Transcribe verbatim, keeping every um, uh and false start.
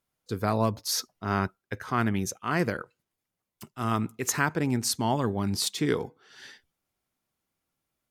developed uh, economies either. Um, it's happening in smaller ones too.